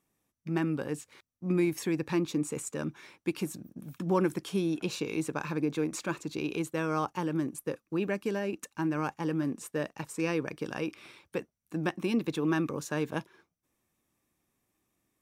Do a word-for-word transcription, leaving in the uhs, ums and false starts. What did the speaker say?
members move through the pension system, because one of the key issues about having a joint strategy is there are elements that we regulate and there are elements that F C A regulate, but the, the individual member or saver